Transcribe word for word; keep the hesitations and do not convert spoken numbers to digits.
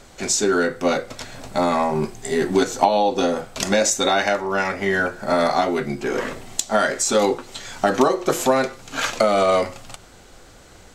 consider it, but um, it, with all the mess that I have around here, uh, I wouldn't do it. Alright, so I broke the front uh,